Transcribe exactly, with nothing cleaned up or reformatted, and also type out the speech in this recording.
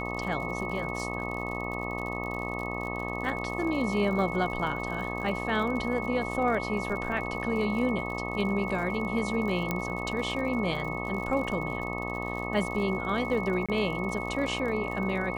tells against them. At the Museum of La Plata, I found that the authorities were practically a unit in regarding his remains of tertiary men and proto-men as being either the remains of tertiary American